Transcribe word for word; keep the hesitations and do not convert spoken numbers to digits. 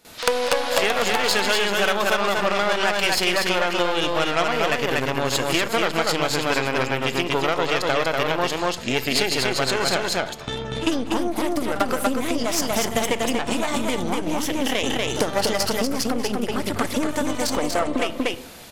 Cielos grises, hoy en Zaragoza, una jornada en la que se irá aclarando el panorama y en la que tendremos cierto. Las máximas esperan en los veinticinco grados y hasta ahora tenemos dieciséis en el Paseo de Sarasa. Encuentra tu nueva cocina en las ofertas de primavera de Muebles Rey. Todas las cocinas con veinticuatro por ciento de descuento.